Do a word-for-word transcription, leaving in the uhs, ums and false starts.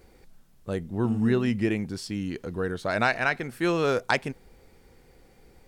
Like we're mm-hmm. really getting to see a greater side, and I and I can feel the I can